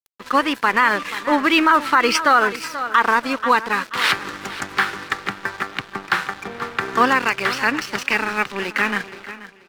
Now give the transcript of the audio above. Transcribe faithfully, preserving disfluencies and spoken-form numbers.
Codi penal. Obrim el faristol a Ràdio quatre. Hola, Raquel Sanz, Esquerra Republicana.